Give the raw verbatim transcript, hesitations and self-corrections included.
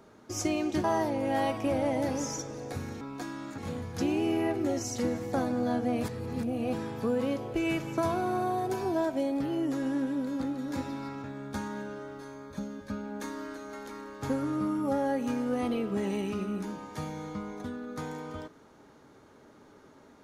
Seem to lie, I guess. Dear Mister Fun-Loving, would it be fun loving you? Who are you anyway?